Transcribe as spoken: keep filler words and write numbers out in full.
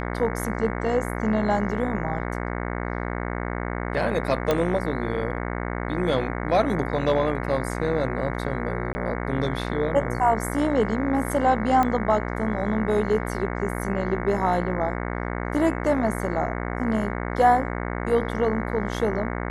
Toksiklikte sinirlendiriyor mu artık? Yani katlanılmaz oluyor. Bilmiyorum. Var mı bu konuda bana bir tavsiye ver. Ne yapacağım ben ya? Aklında bir şey var Ve mı? tavsiye vereyim. Mesela bir anda baktın onun böyle tripli sinirli bir hali var. Direkt de mesela hani gel bir oturalım konuşalım.